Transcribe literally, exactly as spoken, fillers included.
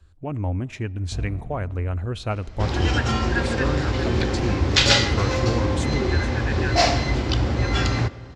One moment she had been sitting quietly on her side of the partition, stirring her cup of tea and waiting for a warm spoon.